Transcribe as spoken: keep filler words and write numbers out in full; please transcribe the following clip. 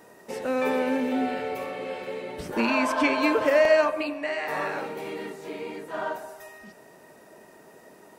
Please, can you help me now?